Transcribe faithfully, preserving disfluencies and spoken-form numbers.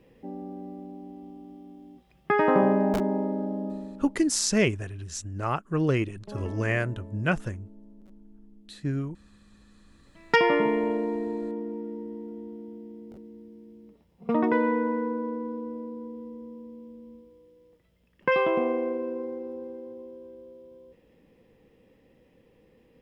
Who can say that it is not related to the land of nothing, to